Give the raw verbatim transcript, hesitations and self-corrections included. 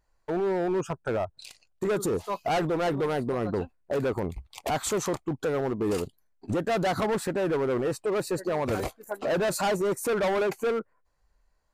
উনষাট টাকা, ঠিক আছে, একদম একদম একদম একদম। এই দেখুন একশো সত্তর টাকার মধ্যে পেয়ে যাবেন, যেটা দেখাবো সেটাই দেবো। দেখুন স্টকের শেষ নেই আমাদের, এটা সাইজ এক্সেল, ডবল এক্সেল,